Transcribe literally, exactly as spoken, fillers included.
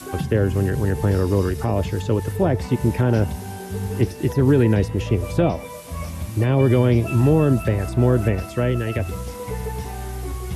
stairs when you're when you're playing with a rotary polisher. So with the Flex, you can kind of, it's it's a really nice machine. So now we're going more advanced, more advanced, right? Now you got the